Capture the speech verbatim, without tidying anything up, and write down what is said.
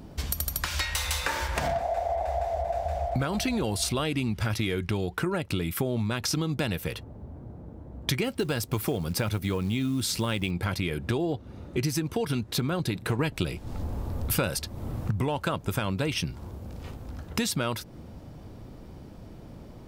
Mounting your sliding patio door correctly for maximum benefit. To get the best performance out of your new sliding patio door, it is important to mount it correctly. First, block up the foundation. Dismount